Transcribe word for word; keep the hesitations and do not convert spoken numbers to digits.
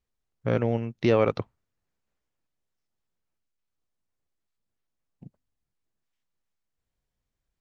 en un día barato.